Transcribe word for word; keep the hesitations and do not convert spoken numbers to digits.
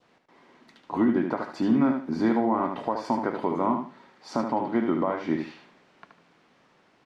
Rue des Tartines, zéro un, trois cent quatre-vingts Saint-André-de-Bâgé